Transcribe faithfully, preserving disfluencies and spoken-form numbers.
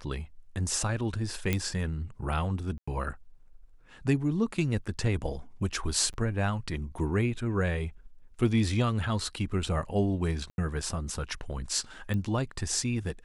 softly and sidled his face in round the door. They were looking at the table, which was spread out in great array, for these young housekeepers are always nervous on such points, and like to see that